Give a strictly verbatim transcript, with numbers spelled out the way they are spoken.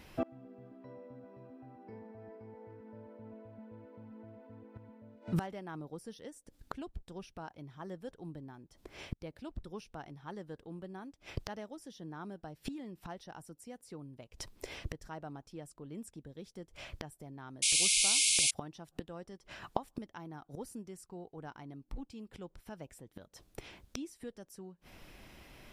Weil der Name russisch ist, Klub Druschba in Halle wird umbenannt. Der Klub Druschba in Halle wird umbenannt, da der russische Name bei vielen falsche Assoziationen weckt. Betreiber Matthias Golinski berichtet, dass der Name Druschba, der Freundschaft bedeutet, oft mit einer Russendisco oder einem Putin-Club verwechselt wird. Dies führt dazu,